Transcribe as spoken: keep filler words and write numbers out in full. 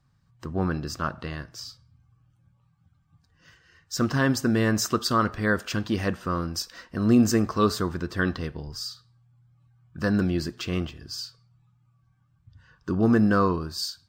The woman does not dance. Sometimes the man slips on a pair of chunky headphones and leans in close over the turntables. Then the music changes. The woman knows